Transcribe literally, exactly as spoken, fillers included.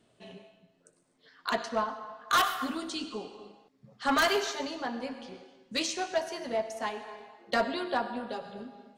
अथवा आप गुरुजी को हमारे शनि मंदिर की विश्व प्रसिद्ध वेबसाइट डब्ल्यू डब्ल्यू डब्ल्यू